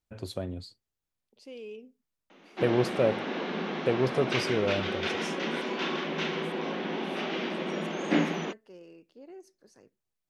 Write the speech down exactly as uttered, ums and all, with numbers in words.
tus sueños. Sí. ¿Te gusta, te gusta tu ciudad entonces? Sí, sí, sí, sí, sí, sí, sí, sí, sí, sí, sí, sí, sí, sí, sí, sí, sí, sí, sí, sí, sí, sí, sí, sí, sí, sí, sí, sí, sí, sí, sí, sí, sí, sí, sí, que quieres, pues ahí